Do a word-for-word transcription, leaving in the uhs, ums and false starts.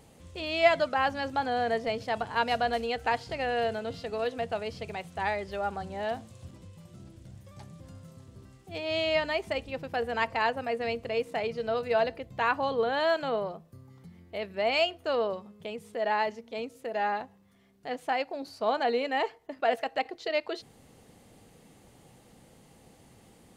E adubar as minhas bananas, gente. A, a minha bananinha tá chegando. Não chegou hoje, mas talvez chegue mais tarde ou amanhã. E eu nem sei o que eu fui fazer na casa, mas eu entrei e saí de novo e olha o que tá rolando. Evento. Quem será? De quem será? Eu saí com sono ali, né? Parece que até que eu tirei cochilo.